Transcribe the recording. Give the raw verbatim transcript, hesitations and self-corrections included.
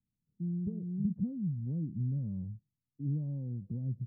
But because right now, while Glasgow